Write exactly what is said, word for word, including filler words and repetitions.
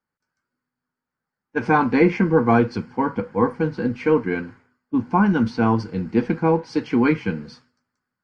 The foundation provides support to orphans and children who find themselves in difficult situations.